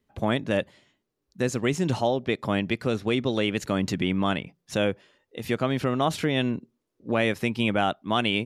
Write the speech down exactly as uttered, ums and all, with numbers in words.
point that there's a reason to hold Bitcoin because we believe it's going to be money. So if you're coming from an Austrian way of thinking about money,